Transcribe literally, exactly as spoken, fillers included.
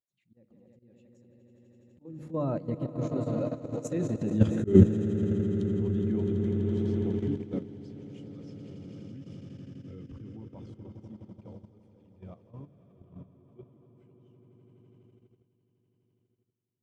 Pour une fois, il y a quelque chose à penser, c'est-à-dire que en vigueur depuis mille neuf cent soixante-huit, la Constitution de la cinquième République euh, prévoit par son article quarante-neuf alinéa un un vote